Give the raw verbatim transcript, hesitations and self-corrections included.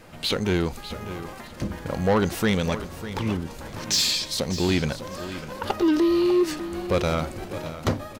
I'm starting to, starting to, you know, Morgan Freeman, like, starting to believe in it. I believe. But uh,